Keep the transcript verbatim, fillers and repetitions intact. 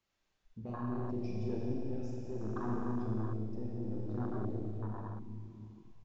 Barnett étudie à l'Université de Cambridge en Angleterre où il obtient un doctorat.